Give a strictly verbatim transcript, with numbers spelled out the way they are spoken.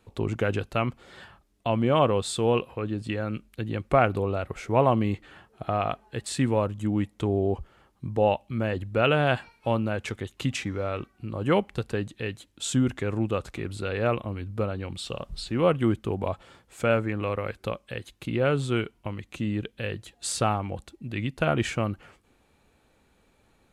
fotós gadgetem, ami arról szól, hogy egy ilyen, egy ilyen pár dolláros valami, egy szivargyújtóba megy bele, annál csak egy kicsivel nagyobb, tehát egy, egy szürke rudat képzelj el, amit belenyomsz a szivargyújtóba, felvillan rajta egy kijelző, ami kiír egy számot digitálisan,